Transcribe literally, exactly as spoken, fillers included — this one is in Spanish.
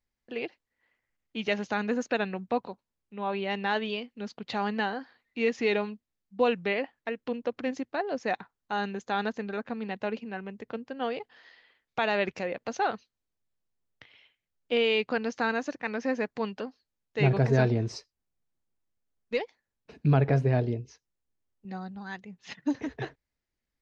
salir y ya se estaban desesperando un poco. No había nadie, no escuchaban nada y decidieron volver al punto principal, o sea, a donde estaban haciendo la caminata originalmente con tu novia, para ver qué había pasado. Eh, cuando estaban acercándose a ese punto, te digo Marcas que de son... aliens. ¿Dime? Marcas de aliens. No, no aliens.